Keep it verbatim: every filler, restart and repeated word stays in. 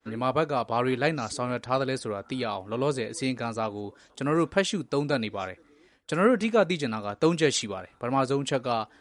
မြန်မာဘက်ကဘာတွေလိုက်နာဆောင်ရွက်ထားသလဲဆိုတာသိရအောင်လောလောဆယ်အစီရင်ခံစာကိုကျွန်တော်တို့ဖတ်ရှုသုံးသပ်နေပါတယ်ကျွန်တော်တို့အဓိကသိချင်တာကသုံးချက်ရှိပါတယ်ပထမဆုံးချက်က